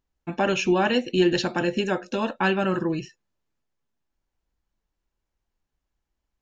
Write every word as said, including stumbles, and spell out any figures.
Amparo Suárez y el desaparecido actor Álvaro Ruiz.